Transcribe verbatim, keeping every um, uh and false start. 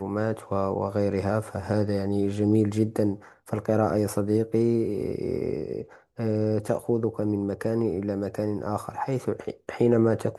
معلومات وغيرها، فهذا يعني جميل جدا. فالقراءة يا صديقي آه، تأخذك من مكان إلى مكان آخر، حيث حينما تكون